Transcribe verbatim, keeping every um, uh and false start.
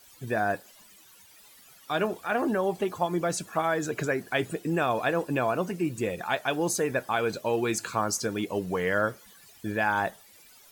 that I don't I don't know if they caught me by surprise, because I, I no, I don't no, I don't think they did. I, I will say that I was always constantly aware that